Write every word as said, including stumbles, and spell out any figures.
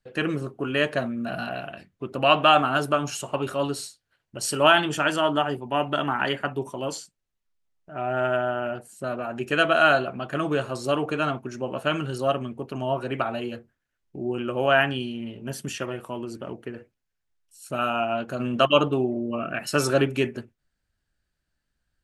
ترم في الكلية كان آه، كنت بقعد بقى مع ناس بقى مش صحابي خالص، بس اللي هو يعني مش عايز اقعد لوحدي فبقعد بقى مع اي حد وخلاص. آه فبعد كده بقى لما كانوا بيهزروا كده انا ما كنتش ببقى فاهم الهزار من كتر ما هو غريب عليا، واللي هو يعني ناس مش شبهي خالص بقى وكده. فكان ده برضو احساس غريب جدا.